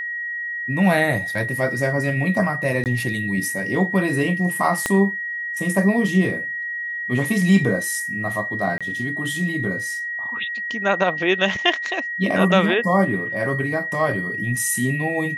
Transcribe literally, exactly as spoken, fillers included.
Não é. Você vai ter, você vai fazer muita matéria de encher linguiça. Eu, por exemplo, faço ciência e tecnologia. Eu já fiz Libras na faculdade. Eu tive curso de Libras. Oxe, que nada a ver, né? E era Nada a ver. obrigatório. Era obrigatório. Ensino